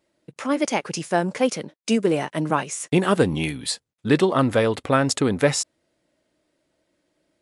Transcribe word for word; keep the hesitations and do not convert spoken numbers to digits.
Private equity firm Clayton, Dubilier and Rice. In other news, Lidl unveiled plans to invest